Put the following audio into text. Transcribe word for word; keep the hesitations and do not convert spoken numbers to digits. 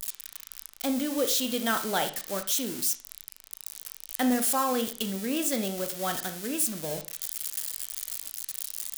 and do what she did not like or choose. And their folly in reasoning with one unreasonable